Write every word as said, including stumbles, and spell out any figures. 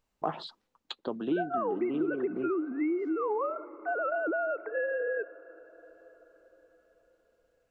احسن. طب ليه ليه ليه